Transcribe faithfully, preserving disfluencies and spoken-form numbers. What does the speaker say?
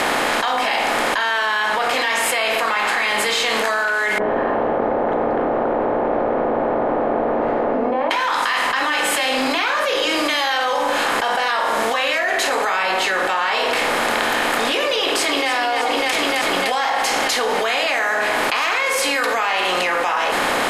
Okay, uh, what can I say for my transition word? Now, I, I might say, now that you know about where to ride your bike, you need to know what to wear as you're riding your bike.